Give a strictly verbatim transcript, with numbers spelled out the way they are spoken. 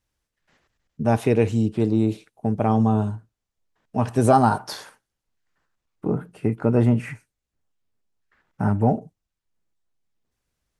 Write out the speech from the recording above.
da feira hippie ali comprar uma, um artesanato. Porque quando a gente. Tá bom?